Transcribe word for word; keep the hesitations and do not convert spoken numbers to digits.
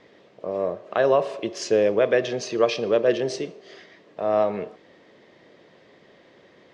Uh, I L O F, it's a web agency, Russian web agency. Um,